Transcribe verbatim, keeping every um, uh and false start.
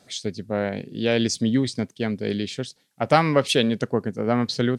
что типа я или смеюсь над кем-то, или еще что-то. А там вообще не такой контент, там абсолютно